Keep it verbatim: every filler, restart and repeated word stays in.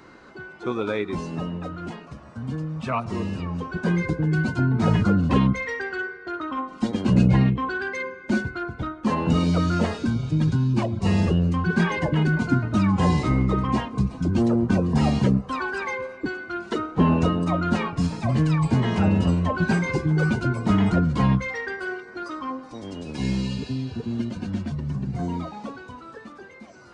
To the ladies. Ciao a tutti.